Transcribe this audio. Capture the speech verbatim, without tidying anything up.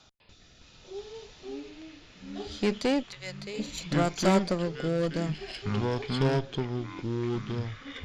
хиты две тысячи двадцатого года. двадцатого года.